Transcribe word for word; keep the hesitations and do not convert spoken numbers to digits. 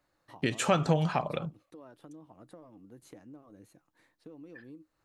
给串通好了。对，串通好了，赚我们的钱呢。我在想，所以我们有没